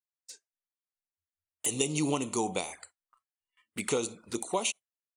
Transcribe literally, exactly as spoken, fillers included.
And then you want to go back. Because the question